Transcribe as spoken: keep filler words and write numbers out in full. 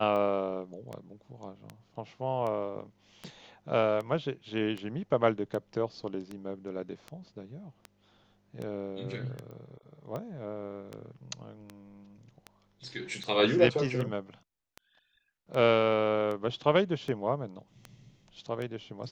Euh, bon, ouais, bon courage, hein. Franchement, euh, euh, moi j'ai j'ai- j'ai mis pas mal de capteurs sur les immeubles de la Défense d'ailleurs. Ok. Euh, ouais, euh, hum, Parce que tu travailles où c'est là, des toi, petits actuellement? immeubles. Euh, bah, je travaille de chez moi maintenant. Je travaille de chez moi.